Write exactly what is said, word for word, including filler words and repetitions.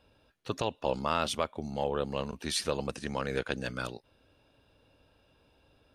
Tot el Palmar es va commoure amb la notícia del matrimoni de Canyamel.